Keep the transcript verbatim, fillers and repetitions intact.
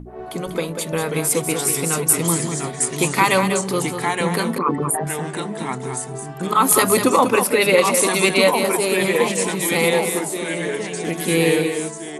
aqui no Paint pra ver se eu vejo esse final de semana. Porque, caramba, eu tô encantada. Nossa, é muito bom pra escrever. A gente deveria ser sério. Porque...